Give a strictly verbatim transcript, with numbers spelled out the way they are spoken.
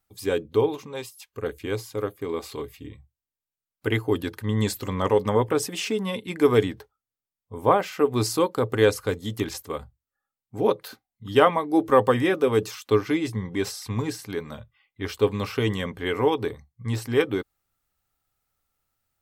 взять должность профессора философии. Приходит к министру народного просвещения и говорит: «Ваше высокопреосходительство, вот, я могу проповедовать, что жизнь бессмысленна и что внушением природы не следует